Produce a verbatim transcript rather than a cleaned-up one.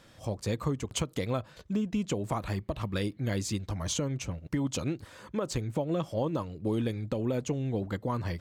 學者驅逐出境啦，呢啲做法係不合理、偽善同埋雙重標準。咁啊情況咧可能會令到咧中澳嘅關係